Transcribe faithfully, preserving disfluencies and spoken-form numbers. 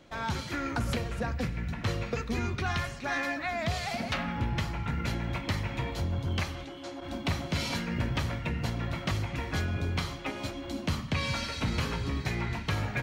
The Ku Klux Klan.